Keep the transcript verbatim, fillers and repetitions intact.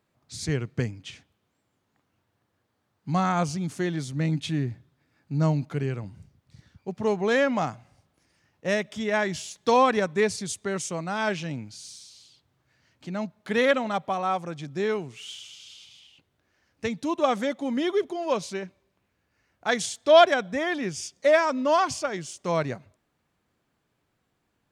serpente. Mas, infelizmente, não creram. O problema é que a história desses personagens que não creram na palavra de Deus tem tudo a ver comigo e com você. A história deles é a nossa história.